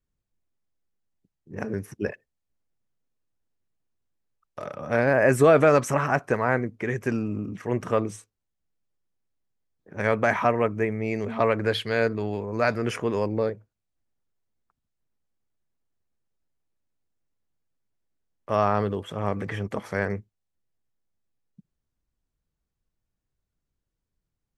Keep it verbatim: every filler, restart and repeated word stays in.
يعني لا. آه، اذواق بقى، انا بصراحه قعدت معاه، يعني كرهت الفرونت خالص. هيقعد بقى يحرك ده يمين ويحرك ده شمال، والله قاعد ملوش خلق والله. اه عملوا بصراحه ابلكيشن تحفه يعني.